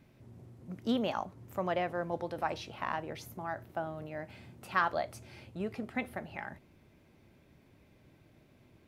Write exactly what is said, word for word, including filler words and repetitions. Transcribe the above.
email from whatever mobile device you have, your smartphone, your tablet. You can print from here.